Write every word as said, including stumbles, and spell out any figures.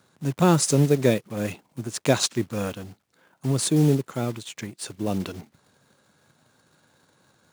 They passed under the gateway with its ghastly burden, and were soon in the crowded streets of London.